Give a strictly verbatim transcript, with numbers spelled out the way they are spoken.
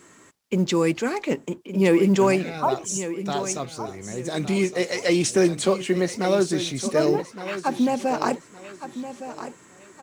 enjoy dragon, you know, enjoy, yeah, that's, you know, enjoy. That's absolutely amazing. And do you, are you still in touch with Miss Mellows? Is she still? I've never, I've, I've never, I've.